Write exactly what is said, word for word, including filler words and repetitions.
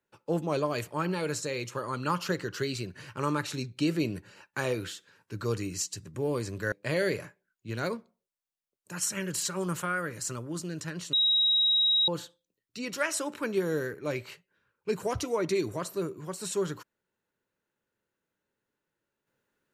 of my life, I'm now at a stage where I'm not trick-or-treating and I'm actually giving out the goodies to the boys and girls area, you know? That sounded so nefarious and it wasn't intentional. But do you dress up when you're like, like what do I do? What's the, what's the sort of